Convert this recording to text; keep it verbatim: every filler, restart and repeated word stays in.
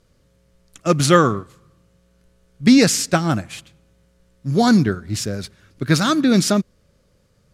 Observe. Be astonished. Wonder, he says, because I'm doing something